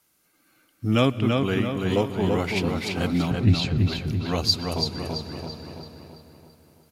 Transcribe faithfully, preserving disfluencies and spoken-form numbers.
Notably, local Russians had no issue with Roscoe.